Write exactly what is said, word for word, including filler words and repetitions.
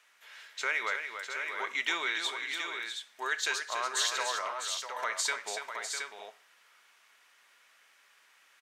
So anyway, so anyway, what you do is, what you do is, where it says on startup, quite simple, quite simple.